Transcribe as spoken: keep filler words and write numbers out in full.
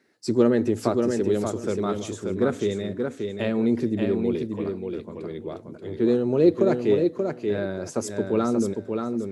Sicuramente, infatti, Sicuramente, se vogliamo infatti, soffermarci sul grafene, sul grafene, è un'incredibile un molecola, molecola per quanto mi riguarda. Un'incredibile molecola che, molecola che eh, sta spopolando, sta spopolando